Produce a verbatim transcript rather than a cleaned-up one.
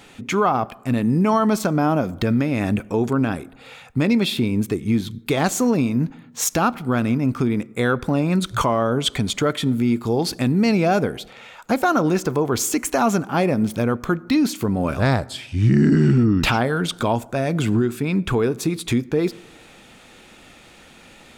dropped an enormous amount of demand overnight. Many machines that use gasoline stopped running, including airplanes, cars, construction vehicles, and many others. I found a list of over six thousand items that are produced from oil. That's huge. Tires, golf bags, roofing, toilet seats, toothpaste.